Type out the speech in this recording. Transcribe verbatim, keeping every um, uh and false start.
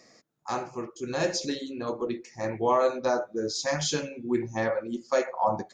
Unfortunately, nobody can warrant that the sanction will have an effect on the